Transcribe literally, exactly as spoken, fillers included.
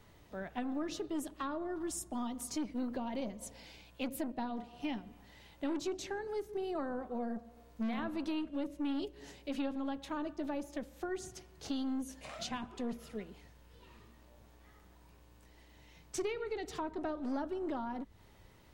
And worship is our response to who God is. It's about him. Now, would you turn with me or, or navigate with me, if you have an electronic device, to First Kings chapter three. Today we're going to talk about loving God